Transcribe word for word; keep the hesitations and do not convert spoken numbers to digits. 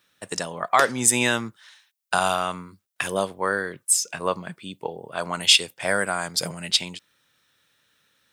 at the Delaware Art Museum. Um, I love words. I love my people. I want to shift paradigms. I want to change